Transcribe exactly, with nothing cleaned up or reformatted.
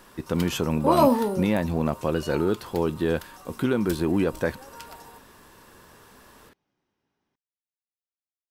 itt a műsorunkban oh. néhány hónappal ezelőtt, hogy a különböző újabb technológiák